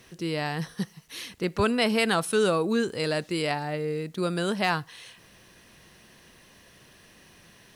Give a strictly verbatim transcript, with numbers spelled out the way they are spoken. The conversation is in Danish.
Det er, det er bundne hænder og fødder ud, eller det er, øh, du er med her.